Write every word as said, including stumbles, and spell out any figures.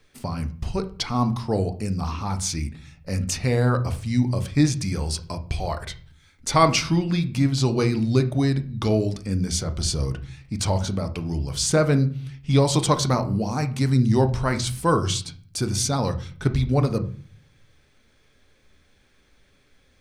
Fine, put Tom Krol in the hot seat and tear a few of his deals apart. Tom truly gives away liquid gold in this episode. He talks about the rule of seven. He also talks about why giving your price first to the seller could be one of the